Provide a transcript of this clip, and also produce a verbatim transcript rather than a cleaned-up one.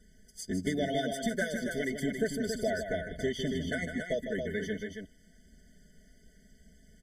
In B one oh one's two thousand twenty-two Christmas Choir Competition in ninth and twelfth grade division.